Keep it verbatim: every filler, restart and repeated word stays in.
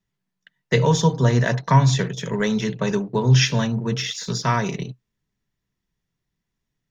They also played at concerts arranged by the Welsh Language Society.